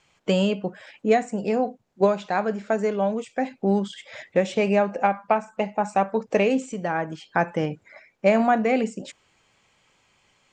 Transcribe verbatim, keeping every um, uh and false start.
tempo. E assim, eu gostava de fazer longos percursos. Já cheguei a, a pas- perpassar por três cidades até. É uma delícia.